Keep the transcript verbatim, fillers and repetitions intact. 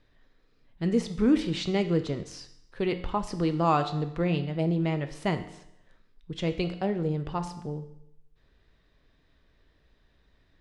And this brutish negligence, could it possibly lodge in the brain of any man of sense, which I think utterly impossible.